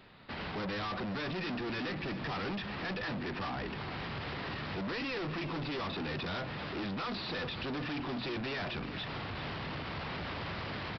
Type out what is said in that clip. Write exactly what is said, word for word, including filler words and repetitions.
where they are converted into an electric current and amplified. The radio frequency oscillator is thus set to the frequency of the atoms.